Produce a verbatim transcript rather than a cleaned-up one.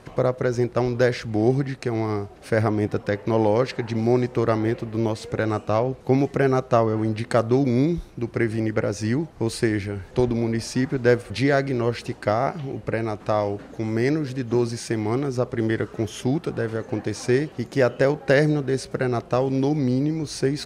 para apresentar um dashboard, que é uma ferramenta tecnológica de monitoramento do nosso pré-natal. Como o pré-natal é o indicador um do Previne Brasil, ou seja, todo município deve diagnosticar o pré-natal com menos de doze semanas, a primeira consulta deve acontecer e que até o término desse pré-natal, no mínimo, seis